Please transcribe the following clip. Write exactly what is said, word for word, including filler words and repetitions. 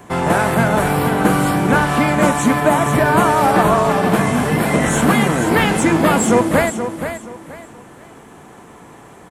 Knocking at your back door. Sweet Nancy was so bad.